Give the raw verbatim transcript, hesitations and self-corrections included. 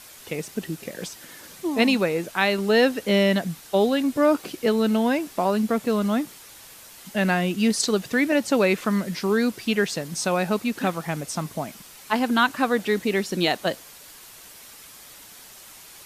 case, but who cares? Oh. Anyways, I live in Bolingbrook, Illinois. Bolingbrook, Illinois. And I used to live three minutes away from Drew Peterson. So I hope you cover him at some point. I have not covered Drew Peterson yet, but